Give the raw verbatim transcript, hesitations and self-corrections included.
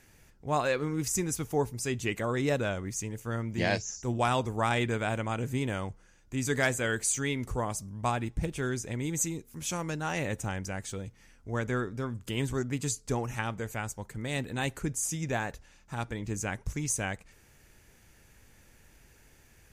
Well, I mean, we've seen this before from, say, Jake Arrieta. We've seen it from the yes. the wild ride of Adam Ottavino. These are guys that are extreme cross-body pitchers, and we even see it from Sean Manaea at times, actually, where there there are games where they just don't have their fastball command, and I could see that happening to Zach Plesac.